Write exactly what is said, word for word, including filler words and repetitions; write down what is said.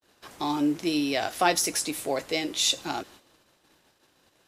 on the uh, five sixty-fourth inch uh,